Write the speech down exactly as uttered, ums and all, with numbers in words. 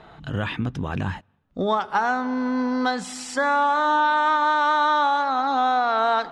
रहमत वाला है।